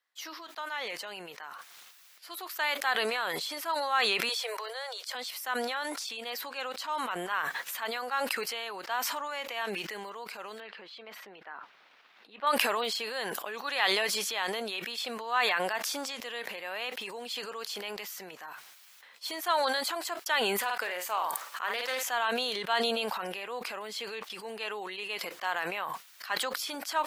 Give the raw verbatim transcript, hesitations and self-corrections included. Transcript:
추후 떠날 예정입니다. 소속사에 따르면 신성우와 예비신부는 이천십삼 년 지인의 소개로 처음 만나 사 년간 교제해 오다 서로에 대한 믿음으로 결혼을 결심했습니다. 이번 결혼식은 얼굴이 알려지지 않은 예비신부와 양가 친지들을 배려해 비공식으로 진행됐습니다. 신성우는 청첩장 인사글에서 아내 될 사람이 일반인인 관계로 결혼식을 비공개로 올리게 됐다라며 가족, 친척,